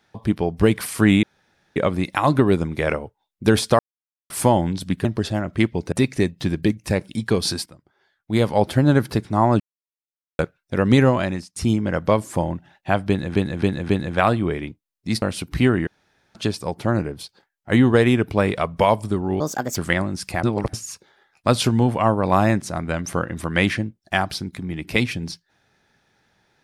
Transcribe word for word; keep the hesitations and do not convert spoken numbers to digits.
people break free of the algorithm ghetto. Their smartphones become ten percent of people addicted to the big tech ecosystem. We have alternative technology that, that Ramiro and his team at Above Phone have been event, event, event evaluating. These are superior, not just alternatives. Are you ready to play above the rules of the surveillance capitalists? Let's remove our reliance on them for information, apps, and communications